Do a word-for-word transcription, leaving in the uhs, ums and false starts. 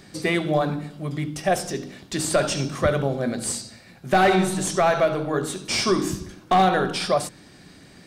Day one would be tested to such incredible limits. Values described by the words truth, honor, trust.